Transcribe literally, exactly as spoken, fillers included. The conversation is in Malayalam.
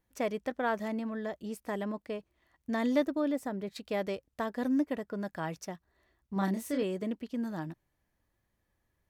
ചരിത്രപ്രാധാന്യമുള്ള ഈ സ്ഥലമൊക്കെ നല്ലതുപോലെ സംരക്ഷിക്കാതെ തകർന്ന് കിടക്കുന്ന കാഴ്ച്ച മനസ്സ് വേദനിപ്പിക്കുന്നതാണ്.